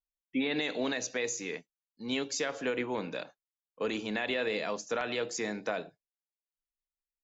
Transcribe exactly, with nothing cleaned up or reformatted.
Tiene una especie, "Nuytsia floribunda", originaria de Australia Occidental.